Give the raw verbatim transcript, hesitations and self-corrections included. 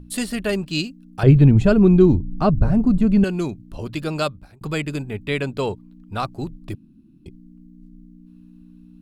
చేసే టైంకి ఐదు నిమిషాల ముందు ఆ బ్యాంకు ఉద్యోగి నన్ను భౌతికంగా బ్యాంకు బయటకు నెట్టేయడంతో నాకు తిప్పేసింది.